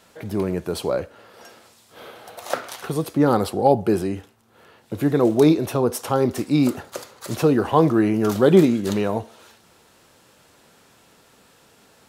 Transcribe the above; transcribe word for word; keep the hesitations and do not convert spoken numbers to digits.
doing it this way. Because let's be honest, we're all busy. If you're gonna wait until it's time to eat, until you're hungry and you're ready to eat your meal,